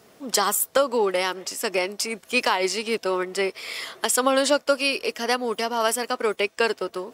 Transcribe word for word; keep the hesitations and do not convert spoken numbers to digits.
जास्त गोड आहे, आमची सगळ्यांची इतकी काळजी घेतो, म्हणजे असं म्हणू शकतो की एखाद्या मोठ्या भावासारखा प्रोटेक्ट करतो तो.